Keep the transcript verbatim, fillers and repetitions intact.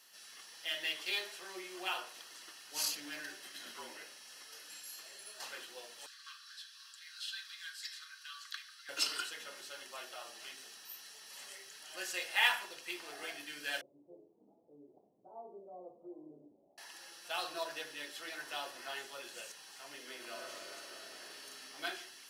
And they can't throw you out once you enter the program. Well, let's say we got six hundred thousand people. We got six hundred seventy-five thousand people. Let's say half of the people are going to do that. one thousand dollar premium, one thousand dollar dividend, three hundred thousand times, what is that? How many million dollars? How much?